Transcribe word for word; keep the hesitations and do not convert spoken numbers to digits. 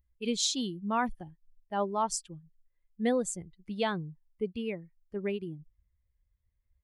It is she, Martha, thou lost one, Millicent, the young, the dear, the radiant.